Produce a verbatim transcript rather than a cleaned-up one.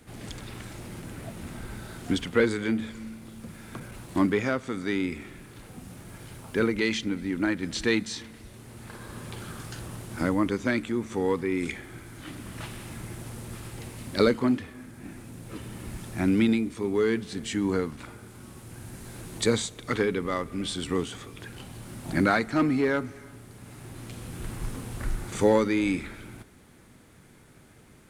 Mister President, on behalf of the delegation of the United States, I want to thank you for the eloquent and meaningful words that you have just uttered about Missus Roosevelt. And I come here for the